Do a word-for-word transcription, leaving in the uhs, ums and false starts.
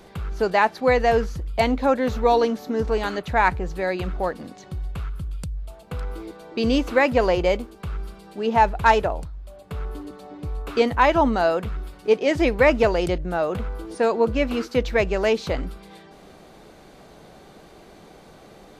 So that's where those encoders rolling smoothly on the track is very important. Beneath regulated, we have idle. In idle mode, it is a regulated mode, so it will give you stitch regulation.